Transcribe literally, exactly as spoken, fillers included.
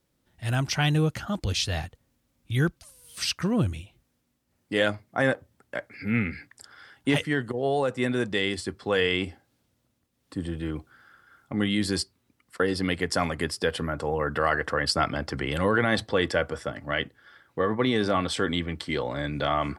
and I'm trying to accomplish that. You're screwing me. Yeah. I, I hmm. If I, your goal at the end of the day is to play, do do do. I'm going to use this phrase and make it sound like it's detrimental or derogatory. It's not meant to be. An organized play type of thing, right? Where everybody is on a certain even keel. And um,